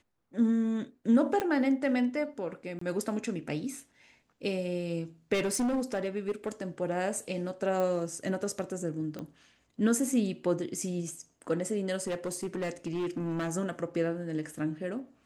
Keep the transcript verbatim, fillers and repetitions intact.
Mm, no permanentemente porque me gusta mucho mi país, eh, pero sí me gustaría vivir por temporadas en otros, en otras partes del mundo. No sé si, podr- si s- con ese dinero sería posible adquirir más de una propiedad en el extranjero,